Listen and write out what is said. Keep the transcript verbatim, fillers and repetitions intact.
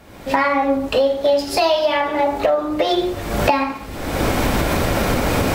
Antes que se llama trompeta.